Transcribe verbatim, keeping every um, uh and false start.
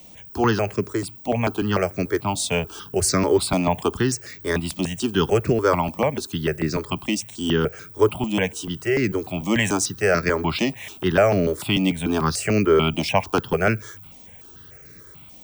pour les entreprises pour maintenir leurs compétences euh, au sein au sein de l'entreprise, et un dispositif de retour vers l'emploi, parce qu'il y a des entreprises qui euh, retrouvent de l'activité et donc on veut les inciter à réembaucher, et là on fait une exonération de, de charges patronales